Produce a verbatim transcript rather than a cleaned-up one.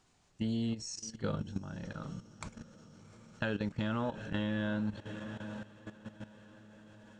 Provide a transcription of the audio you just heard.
these go into my um, editing panel, and